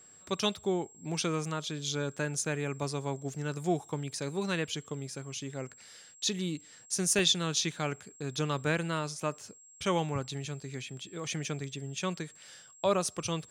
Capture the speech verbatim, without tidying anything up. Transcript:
W początku muszę zaznaczyć, że ten serial bazował głównie na dwóch komiksach, dwóch najlepszych komiksach o She-Hulk, czyli Sensational She-Hulk Johna Byrna z lat przełomu lat dziewięćdziesiątych i osiemdziesiątych, dziewięćdziesiątych oraz z początku